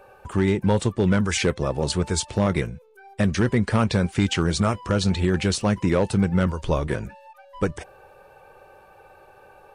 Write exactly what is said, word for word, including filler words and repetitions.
Create multiple membership levels with this plugin. And dripping content feature is not present here, just like the Ultimate Member plugin. But